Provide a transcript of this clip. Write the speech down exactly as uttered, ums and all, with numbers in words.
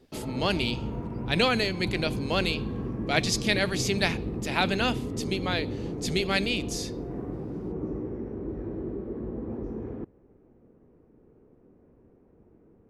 money. I know I didn't make enough money, but I just can't ever seem to, to have enough to meet my to meet my needs.